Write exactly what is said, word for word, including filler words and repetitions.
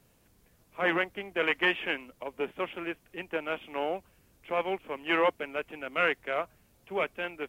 High-ranking delegation of the Socialist International traveled from Europe and Latin America to attend the